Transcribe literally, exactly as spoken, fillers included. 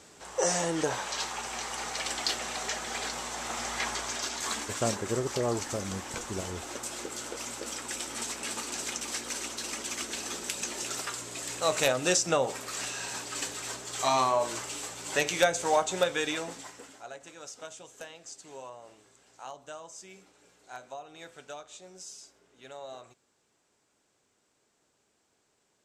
And... Interesante, creo que te va a gustar mucho si la ves. Okay, on this note, um, thank you guys for watching my video. I'd like to give a special thanks to um, Al Delsey at Volunteer Productions. You know, um,